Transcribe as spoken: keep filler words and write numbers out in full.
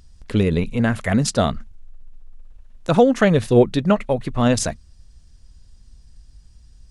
clearly in Afghanistan. The whole train of thought did not occupy a second.